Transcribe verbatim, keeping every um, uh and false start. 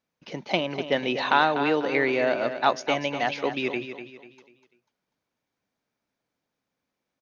contained within the high-wheeled area of outstanding natural beauty.